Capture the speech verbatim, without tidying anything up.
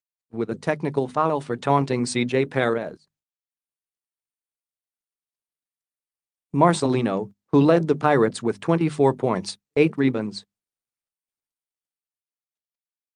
with a technical foul for taunting C J Perez. Marcelino, who led the Pirates with twenty-four points, eight rebounds,